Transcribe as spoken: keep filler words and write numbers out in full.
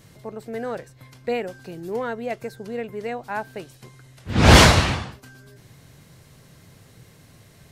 por los menores, pero que no había que subir el video a Facebook.